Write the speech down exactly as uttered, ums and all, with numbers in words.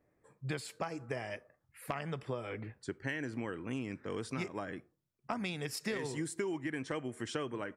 despite that, find the plug. Japan is more lenient though. It's not yeah, like. I mean, it's still. It's, you still will get in trouble for sure, but like